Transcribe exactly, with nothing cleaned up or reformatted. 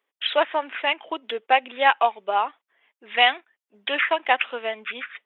soixante-cinq route de Paglia Orba, vingt, deux cent quatre-vingt-dix,